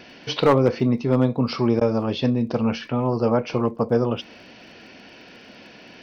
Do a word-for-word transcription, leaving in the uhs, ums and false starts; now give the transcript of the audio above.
Es troba definitivament consolidat a l'agenda internacional el debat sobre el paper de les